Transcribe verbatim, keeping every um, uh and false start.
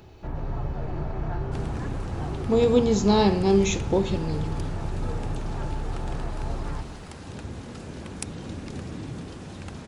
Мы его не знаем, нам еще похер на него.